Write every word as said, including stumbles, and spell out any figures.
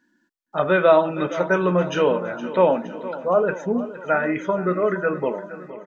Aveva un fratello maggiore, Antonio, il quale fu tra i fondatori del Bologna.